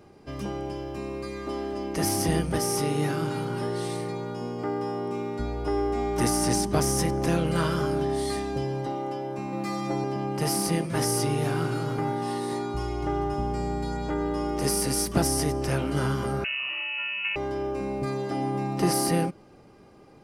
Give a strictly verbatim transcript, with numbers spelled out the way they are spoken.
Ty jsi Mesiáš, ty jsi spasitel náš, ty jsi Mesiáš, ty jsi spasitel náš, ty jsi